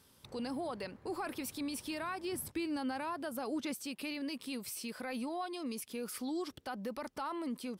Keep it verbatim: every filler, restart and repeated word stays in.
Негоди. У Харківській міській раді спільна нарада за участі керівників всіх районів, міських служб та департаментів